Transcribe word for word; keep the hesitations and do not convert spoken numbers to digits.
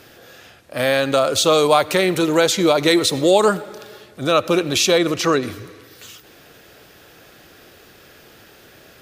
And uh, so I came to the rescue. I gave it some water, and then I put it in the shade of a tree.